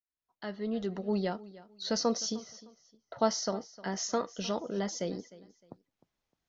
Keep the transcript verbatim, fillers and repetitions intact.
Avenue de Brouillat, soixante-six, trois cents à Saint-Jean-Lasseille